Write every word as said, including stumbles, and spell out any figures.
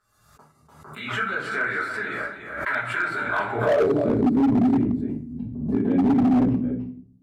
Idziemy do stereostylia. Captures an alcohol.